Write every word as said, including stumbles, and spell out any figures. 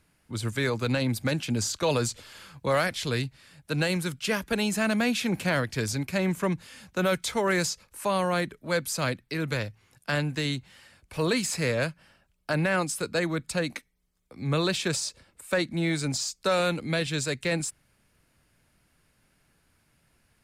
was revealed the names mentioned as scholars were actually the names of Japanese animation characters and came from the notorious far-right website Ilbe. And the police here announced that they would take malicious fake news and stern measures against